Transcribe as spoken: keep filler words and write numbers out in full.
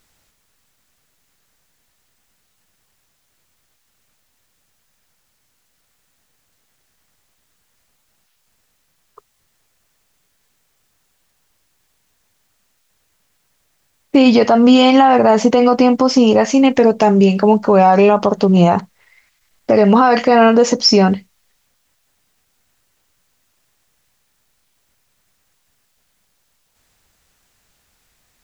Sí, yo también, la verdad, sí tengo tiempo sin ir al cine, pero también como que voy a darle la oportunidad. Esperemos a ver que no nos decepcione.